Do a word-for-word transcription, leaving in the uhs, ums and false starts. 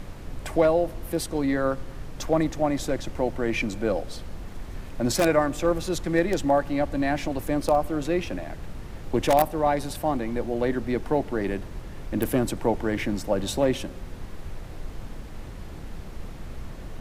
twelve fiscal year twenty twenty-six appropriations bills. And the Senate Armed Services Committee is marking up the National Defense Authorization Act, which authorizes funding that will later be appropriated in defense appropriations legislation.